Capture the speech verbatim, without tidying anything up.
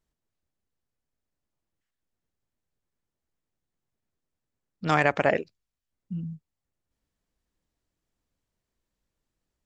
No era para él. Mm.